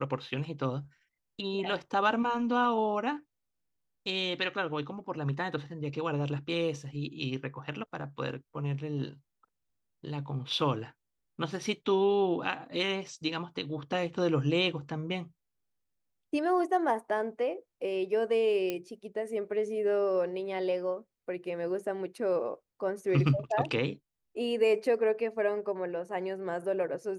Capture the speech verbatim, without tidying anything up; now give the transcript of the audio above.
proporciones y todo. Y lo estaba armando ahora, eh, pero claro, voy como por la mitad, entonces tendría que guardar las piezas y, y recogerlo para poder ponerle el- la consola. No sé si tú ah, eres, digamos, te gusta esto de los Legos también. Sí me gustan bastante. Eh, yo de chiquita siempre he sido niña Lego porque me gusta mucho construir cosas. Ok. Y de hecho creo que fueron como los años más dolorosos